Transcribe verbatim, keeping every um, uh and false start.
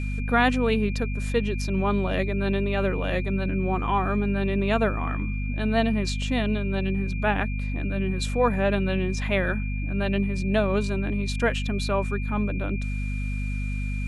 But gradually he took the fidgets in one leg, and then in the other leg, and then in one arm, and then in the other arm, and then in his chin, and then in his back, and then in his forehead, and then in his hair, and then in his nose, and then he stretched himself recumbent